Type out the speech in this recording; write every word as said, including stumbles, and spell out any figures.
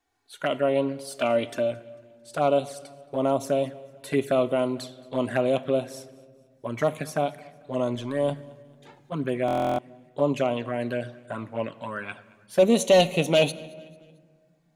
Scrap Dragon, Star Eater, Stardust, one Alce, two Felgrand, one Heliopolis, one Dracosac, one Engineer, one Big Eye, one Giant Grinder, and one Aurea. So this deck is most